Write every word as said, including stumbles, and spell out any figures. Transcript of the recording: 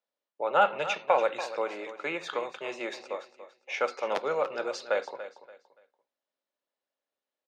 Вона не чіпала історії Київського князівства, що становило небезпеку.